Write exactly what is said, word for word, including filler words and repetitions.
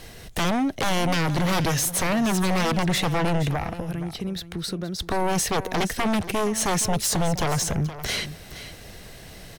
Ten i na druhé desce, nazvané jednoduše Volume dva, ohraničeným způsobem spojuje svět elektroniky se smyčcovým tělesem.